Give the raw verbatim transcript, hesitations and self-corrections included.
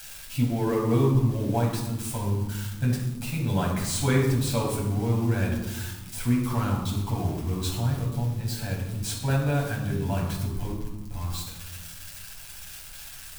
He wore a robe more white than foam, and king-like swathed himself in royal red. Three crowns of gold rose high upon his head. In splendour and in light the Pope passed.